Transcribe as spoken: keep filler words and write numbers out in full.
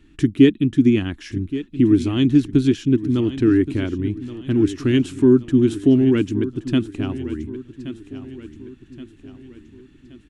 To get into the action, he resigned his position at the military academy and was transferred to his former regiment, the tenth Cavalry.